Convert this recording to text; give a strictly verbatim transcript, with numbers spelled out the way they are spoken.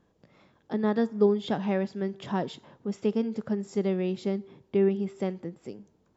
another loan shark harassment charge was taken into consideration during his sentencing